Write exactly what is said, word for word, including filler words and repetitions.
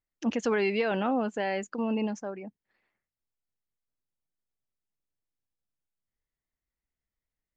que sobrevivió, ¿no? O sea, es como un dinosaurio.